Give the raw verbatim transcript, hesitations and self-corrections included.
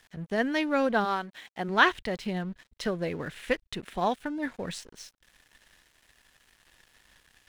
And then they rode on and laughed at him till they were fit to fall from their horses.